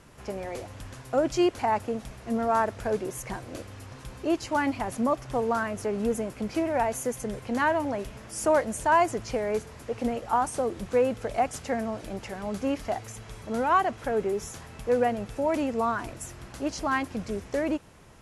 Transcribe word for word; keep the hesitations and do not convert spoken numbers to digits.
area, O G Packing, and Murata Produce Company. Each one has multiple lines that are using a computerized system that can not only sort and size the cherries, but can also grade for external and internal defects. In Murata Produce, they're running forty lines. Each line can do thirty